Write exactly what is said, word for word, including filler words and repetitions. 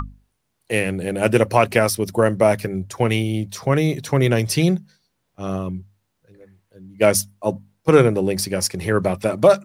and and I did a podcast with Graham back in twenty twenty, twenty nineteen. Um, and, and you guys, I'll put it in the links so you guys can hear about that. But